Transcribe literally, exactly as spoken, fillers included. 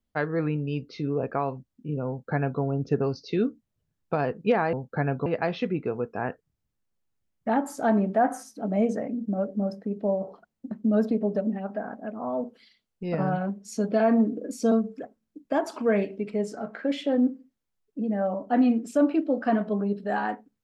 I really need to, like, I'll, you know, kind of go into those two. But yeah, I kind of go, I should be good with that. That's, I mean, that's amazing. Most, most people, most people don't have that at all. Yeah. Uh, so then, so th that's great, because a cushion, you know, I mean, some people kind of believe that